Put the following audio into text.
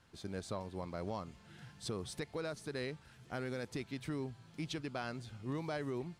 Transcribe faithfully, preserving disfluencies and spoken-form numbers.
in their songs one by one. So stick with us today, and we're going to take you through each of the bands room by room,